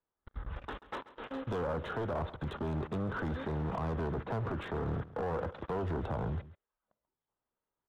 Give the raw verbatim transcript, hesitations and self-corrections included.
There are trade-offs between increasing either the temperature or exposure time.